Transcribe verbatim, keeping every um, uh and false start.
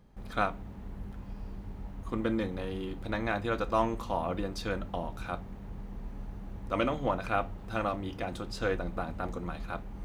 ครับคุณเป็นหนึ่งในพนักงานที่เราจะต้องขอเรียนเชิญออกครับแต่ไม่ต้องห่วงนะครับทางเรามีการชดเชยต่างๆตามกฎหมายครับ